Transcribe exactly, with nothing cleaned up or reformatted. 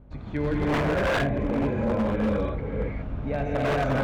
Security. Yes, I am.